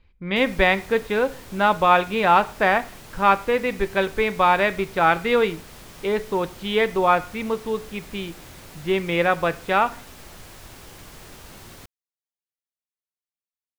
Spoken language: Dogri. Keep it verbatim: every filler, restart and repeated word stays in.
में बैंक च नाबालगें आस्तै खाते दे विकल्पें बारै बिचारदे होई एह् सोचियै दुआसी मसूस कीती जे मेरा बच्चा